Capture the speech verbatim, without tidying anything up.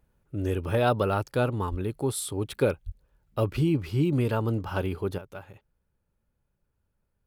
निर्भया बलात्कार मामले को सोच कर अभी भी मेरा मन भारी हो जाता है।